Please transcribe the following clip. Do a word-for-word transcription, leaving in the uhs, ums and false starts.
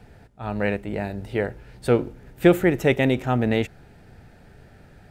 um, right at the end here. So feel free to take any combination.